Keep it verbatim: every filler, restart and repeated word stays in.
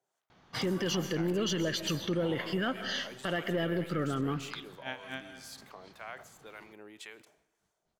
obtenidos y la estructura elegida para crear el programa.